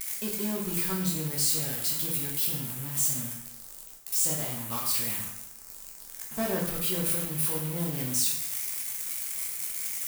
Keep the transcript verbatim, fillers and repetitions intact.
It ill becomes you, monsieur, to give your king a lesson, said Anne of Austria. Better procure for him forty millions.